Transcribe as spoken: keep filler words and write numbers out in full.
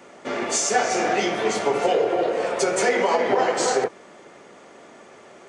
Sassy Divas perform to Tamar Braxton.